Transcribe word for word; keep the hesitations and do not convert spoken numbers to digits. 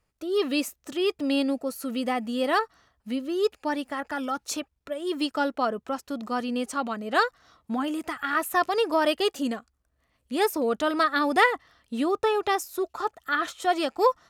यति विस्तृत मेनुको सुविधा दिएर विविध परिकारका लछेप्रै विकल्पहरू प्रस्तुत गरिनेछ भनेर मैले त आशा पनि गरेकै थिइनँ। यस होटलमा आउँदा यो त एउटा सुखद आश्चर्यको